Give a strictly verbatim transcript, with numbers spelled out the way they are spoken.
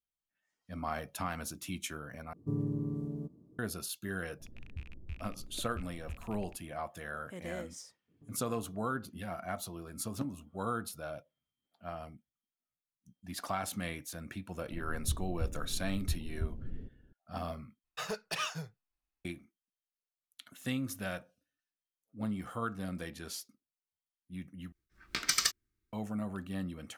in my time as a teacher. And I, there is a spirit, uh, certainly of cruelty out there. It and, is. And so those words, yeah, absolutely. And so some of those words that um, these classmates and people that you're in school with are saying to you, um, things that when you heard them, they just, you, you over and over again, you interpret